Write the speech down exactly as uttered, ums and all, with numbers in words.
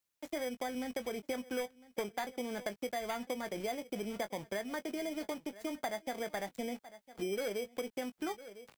eventualmente, por ejemplo, contar con una tarjeta de banco materiales que permita comprar materiales de construcción para hacer reparaciones breves, por ejemplo,